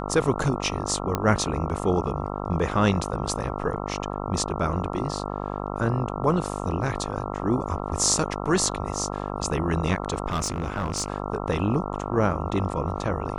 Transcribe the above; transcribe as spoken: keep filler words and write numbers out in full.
Several coaches were rattling before them and behind them as they approached, Mister Bounderby's, and one of the latter drew up with such briskness as they were in the act of passing the house that they looked round involuntarily.